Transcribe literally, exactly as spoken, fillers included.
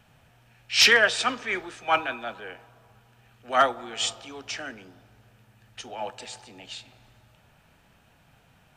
share something with one another while we're still journeying to our destination.